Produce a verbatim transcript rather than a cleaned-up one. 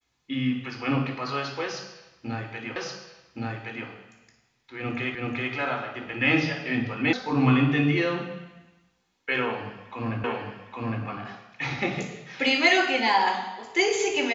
Y pues bueno, ¿qué pasó después? Nadie peleó. Nadie peleó. Tuvieron que, tuvieron que declarar la independencia, eventualmente, por un malentendido, pero con una, con una empanada. Primero que nada, usted dice que me